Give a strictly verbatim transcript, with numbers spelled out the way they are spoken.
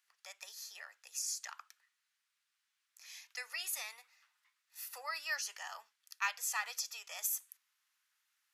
that they hear, they stop. The reason four years ago I decided to do this